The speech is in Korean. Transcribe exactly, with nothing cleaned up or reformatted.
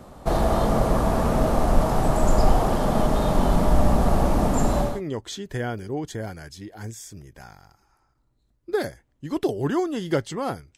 역시 대안으로 제안하지 않습니다. 네, 이것도 어려운 얘기 같지만